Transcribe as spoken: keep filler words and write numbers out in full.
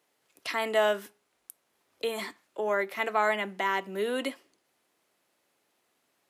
kind of in, or kind of are in a bad mood.